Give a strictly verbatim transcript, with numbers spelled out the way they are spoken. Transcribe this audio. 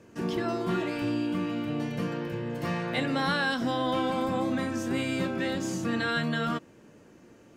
security, and my home is the abyss, and I know